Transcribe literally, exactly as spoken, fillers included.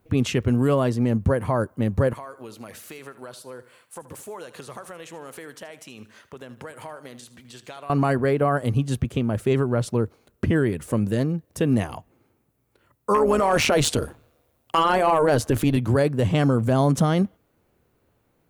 championship and realizing, man, Bret Hart, man, Bret Hart was my favorite wrestler from before that, because the Hart Foundation were my favorite tag team. But then Bret Hart, man, just just got on my radar, and he just became my favorite wrestler, period, from then to now. Irwin R. Shyster, I R S, defeated Greg the Hammer Valentine.